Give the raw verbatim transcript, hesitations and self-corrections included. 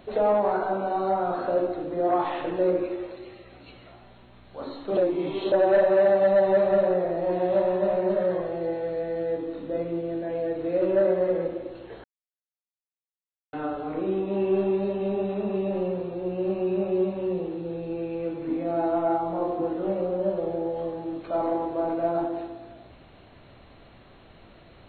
وأنا أخذت برحلك واستجشيت بين يديك يا غريب يا مظلوم كربلاء